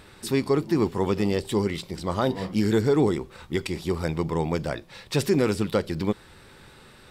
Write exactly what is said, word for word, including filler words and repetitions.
Свої корективи проведення цьогорічних змагань – ігри героїв, в яких Євген виборов медаль. Частина результатів